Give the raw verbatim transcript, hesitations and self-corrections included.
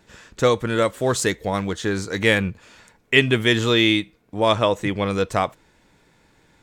to open it up for Saquon, which is, again, individually, while healthy, one of the top.